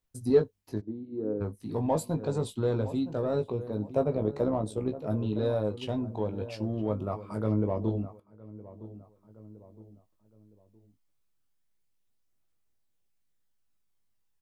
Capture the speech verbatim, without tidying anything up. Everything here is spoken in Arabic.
ديت في في هم اصلا كذا سلاله في تبع. كان بتاع ده كان بيتكلم عن سلاله اني لا تشانج ولا تشو ولا حاجه من اللي بعدهم.